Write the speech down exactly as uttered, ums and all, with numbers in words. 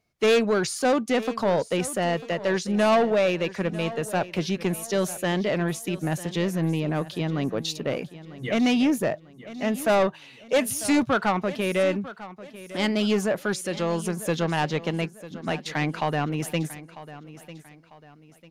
They were so difficult, they said, that there's no way they could have made this up, because you can still send and receive messages in the Enochian language today. Yes. And they use it. Yes. And so it's super complicated. And they use it for sigils and sigil magic, and they like try and call down these things.